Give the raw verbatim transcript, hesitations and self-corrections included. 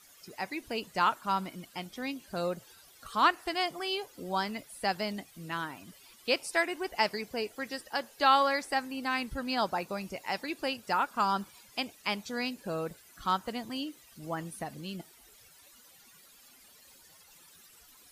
to every plate dot com and entering code confidently one seven nine. Get started with EveryPlate for just one dollar and seventy-nine cents per meal by going to every plate dot com and entering code confidently one seventy-nine.